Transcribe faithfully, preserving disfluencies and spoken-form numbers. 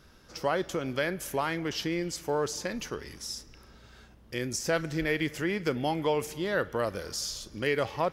tried to invent flying machines for centuries. In seventeen eighty-three, the Montgolfier brothers made a hot